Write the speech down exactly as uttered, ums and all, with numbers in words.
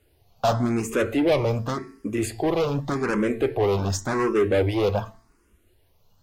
Administrativamente discurre íntegramente por el estado de Baviera.